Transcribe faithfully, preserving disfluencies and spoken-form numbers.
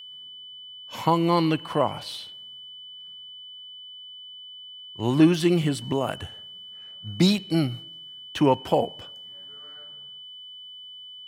hung on the cross, losing his blood, beaten to a pulp,